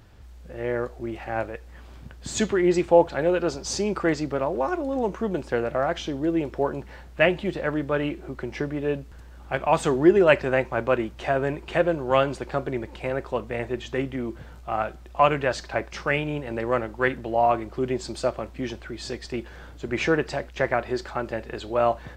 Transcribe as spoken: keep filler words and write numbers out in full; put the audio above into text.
There we have it. Super easy, folks. I know that doesn't seem crazy, but a lot of little improvements there that are actually really important. Thank you to everybody who contributed. I'd also really like to thank my buddy Kevin. Kevin runs the company Mechanical Advantage. They do uh, Autodesk type training, and they run a great blog, including some stuff on Fusion three sixty. So be sure to check out his content as well.